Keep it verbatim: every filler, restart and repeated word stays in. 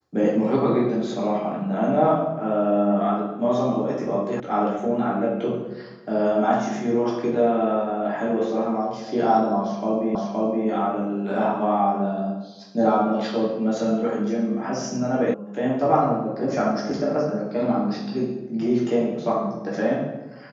بقت مرهقة جدا الصراحة. إن أنا آه على معظم أوقاتي بقضيها على الفون، على اللابتوب. آه ما عادش فيه روح كده حلوة الصراحة. ما عادش فيه قعدة مع أصحابي على القهوة، على نلعب ماتشات مثلا، نروح الجيم. حاسس إن أنا بقيت فاهم. طبعا أنا ما بتكلمش عن مشكلتي أنا بس، أنا بتكلم عن مشكلة جيل كامل يا صاحبي، أنت فاهم.